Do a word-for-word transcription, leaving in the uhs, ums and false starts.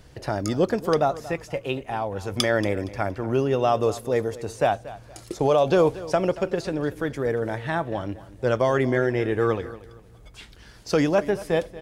Time. You're looking for about six to eight hours of marinating time to really allow those flavors to set. So what I'll do is I'm going to put this in the refrigerator, and I have one that I've already marinated earlier. So you let this sit